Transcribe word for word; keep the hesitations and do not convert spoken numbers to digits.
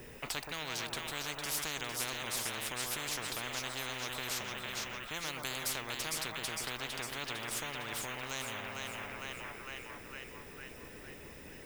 Technology to predict the state of the atmosphere for a future time and a given location. Human beings have attempted to predict the weather informally for millennia.